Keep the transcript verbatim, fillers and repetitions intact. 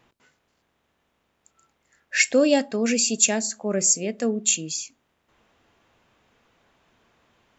что я тоже сейчас скорость света учись